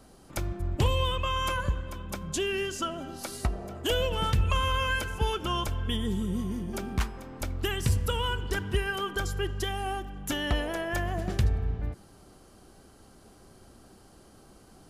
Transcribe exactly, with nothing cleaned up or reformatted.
Who am I? Jesus, you are mindful of me. The stone the builders rejected